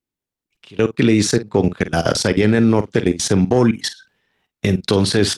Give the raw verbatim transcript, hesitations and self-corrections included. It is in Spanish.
Creo que le dicen congeladas, allá en el norte le dicen bolis. Entonces,